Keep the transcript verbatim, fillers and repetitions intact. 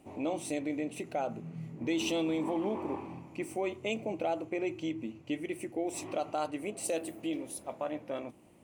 não sendo identificado, deixando o involucro que foi encontrado pela equipe, que verificou se tratar de vinte e sete pinos, aparentando